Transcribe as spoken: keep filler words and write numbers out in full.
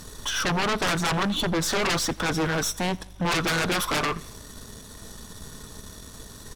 شما را در زمانی که بسیار آسیب پذیر هستید مورد هدف قرار